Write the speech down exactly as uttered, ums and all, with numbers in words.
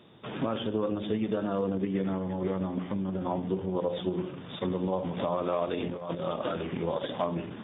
وأشهد أن سيدنا ونبينا ومولانا محمدا عبده ورسوله صلى الله تعالى عليه وعلى آله وأصحابه